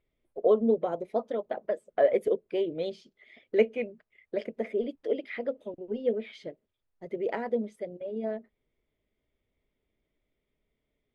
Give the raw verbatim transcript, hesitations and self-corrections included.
وقُلنا وبعد فترة وبتاع بس it's okay ماشي، لكن لكن تخيّلي تقول لِك حاجة قوية وِحشة، هتبقي قاعدة مستنية